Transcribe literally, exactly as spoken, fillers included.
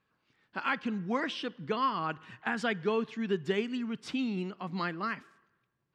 I can worship God as I go through the daily routine of my life.